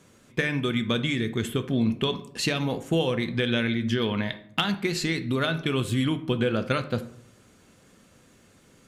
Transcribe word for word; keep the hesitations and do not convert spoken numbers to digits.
Intendo ribadire questo punto, siamo fuori dalla religione, anche se durante lo sviluppo della trattativa